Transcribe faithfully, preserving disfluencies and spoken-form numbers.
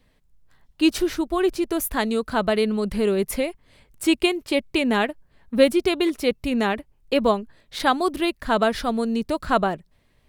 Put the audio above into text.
কিছু সুপরিচিত স্থানীয় খাবারের মধ্যে রয়েছে চিকেন চেট্টিনাড়, ভেজিটেবল চেট্টিনাড় এবং সামুদ্রিক খাবার সমন্বিত খাবার।